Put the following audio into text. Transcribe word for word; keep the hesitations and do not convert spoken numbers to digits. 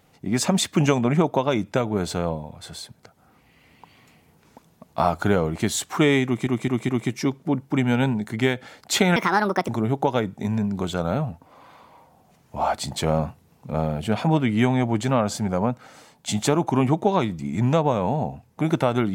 이게 삼십 분 정도는 효과가 있다고 해서요. 하셨습니다. 아, 그래요. 이렇게 스프레이로 이렇게 이렇게 이렇게, 이렇게 쭉 뿌리면은 그게 체인을 감아놓은 것 같은 그런 효과가 있는 거잖아요. 와, 진짜. 아, 저 한 번도 이용해 보지는 않았습니다만 진짜로 그런 효과가 있나 봐요. 그러니까 다들